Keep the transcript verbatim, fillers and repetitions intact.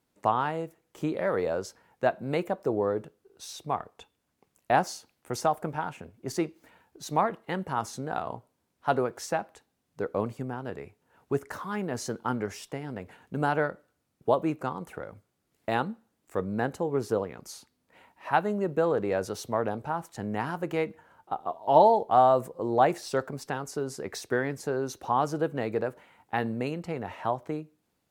five key areas that make up the word SMART. S for self-compassion. You see, smart empaths know how to accept their own humanity with kindness and understanding, no matter what we've gone through. M for mental resilience. Having the ability as a smart empath to navigate uh, all of life's circumstances, experiences, positive, negative, and maintain a healthy